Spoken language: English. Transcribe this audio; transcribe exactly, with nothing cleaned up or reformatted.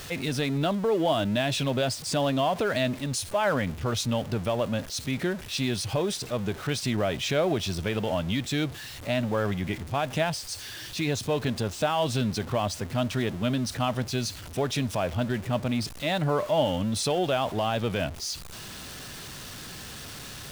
is a number one national best-selling author and inspiring personal development speaker. She is host of The Christy Wright Show, which is available on YouTube and wherever you get your podcasts. She has spoken to thousands across the country at women's conferences, Fortune five hundred companies, and her own sold-out live events.